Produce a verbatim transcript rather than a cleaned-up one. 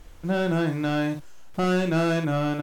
Nein, nein, nein, nein, nein, nein.